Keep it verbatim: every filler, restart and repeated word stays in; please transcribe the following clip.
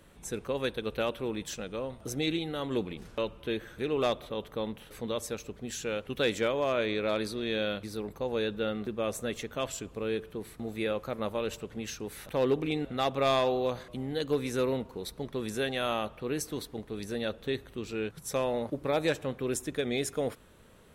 cyrkowej, tego teatru ulicznego, zmienili nam Lublin. Od tych wielu lat, odkąd Fundacja Sztukmistrze tutaj działa i realizuje wizerunkowo jeden chyba z najciekawszych projektów, mówię o Karnawale Sztukmistrzów, to Lublin nabrał innego wizerunku z punktu widzenia turystów, z punktu widzenia tych, którzy chcą uprawiać tą turystykę miejską.